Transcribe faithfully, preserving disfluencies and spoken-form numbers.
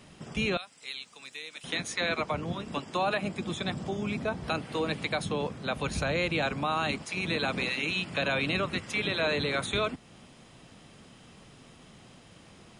Activa el Comité de Emergencia de Rapa Nui con todas las instituciones públicas, tanto en este caso la Fuerza Aérea, Armada de Chile, la P D I, Carabineros de Chile, la delegación.